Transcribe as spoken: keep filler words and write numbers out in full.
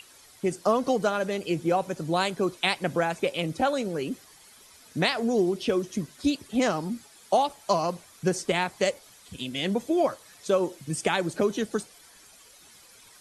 His uncle Donovan is the offensive line coach at Nebraska, and tellingly, Matt Rhule chose to keep him off of the staff that came in before. So this guy was coaching for